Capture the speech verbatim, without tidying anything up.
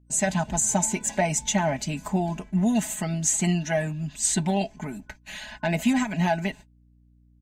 set up a Sussex-based charity called Wolfram Syndrome Support Group. And if you haven't heard of it,